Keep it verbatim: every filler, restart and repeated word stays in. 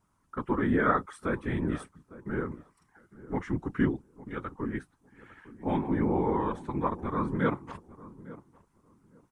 который я, кстати, не, в общем, купил. Я такой лист. Он, у него стандартный размер.